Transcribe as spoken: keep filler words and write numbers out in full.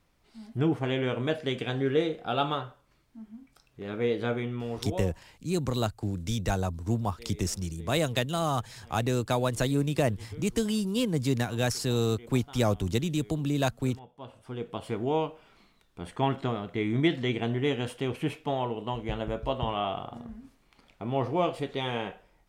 Nous, il fallait leur mettre les granulés à la main. Kita, ia berlaku di dalam rumah kita sendiri. Bayangkanlah, ada kawan saya ni kan, dia teringin aja nak rasa kuih tiaw tu. Jadi dia pun belilah kuih. Faut les passer voir parce que quand c'était humide, les granulés restaient au suspens. Alors donc il y en avait pas dans la la mangeoire, c'était un